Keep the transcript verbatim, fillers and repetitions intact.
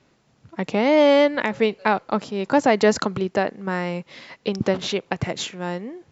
I can I fin~ uh okay cause I just completed my internship attachment